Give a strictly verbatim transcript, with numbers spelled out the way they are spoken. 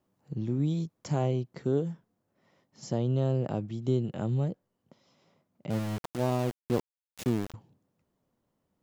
Liu Thai Ker, Zainal Abidin Ahmad and Kwa Geok Choo